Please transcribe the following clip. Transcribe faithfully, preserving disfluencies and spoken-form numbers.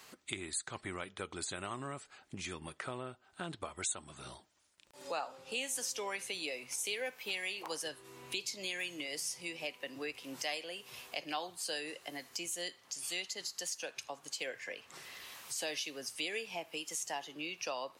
is copyright Douglas N. Arnaroff, Jill McCullough and Barbara Somerville. Well, here's the story for you. Sarah Perry was a veterinary nurse who had been working daily at an old zoo in a desert, deserted district of the Territory. So she was very happy to start a new job